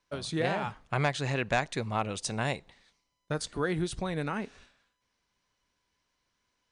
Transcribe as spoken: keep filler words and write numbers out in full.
Yeah. yeah. I'm actually headed back to Amado's tonight. That's great. Who's playing tonight?